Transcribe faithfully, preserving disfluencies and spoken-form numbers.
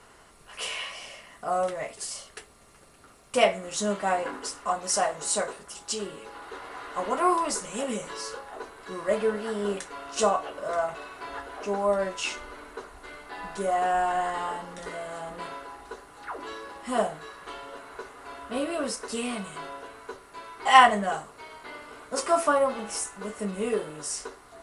Okay, alright. Damn, there's no guy on the side who starts with G. I wonder who his name is. Gregory, jo uh, George, Gannon. Huh. Maybe it was Gannon. I don't know. Let's go find out what's with the news.